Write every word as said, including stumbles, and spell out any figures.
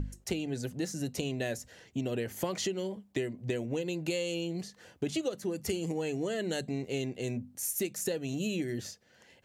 team is a, this is a team that's, you know, they're functional, they're they're winning games, but you go to a team who ain't won nothing in, in six, seven years,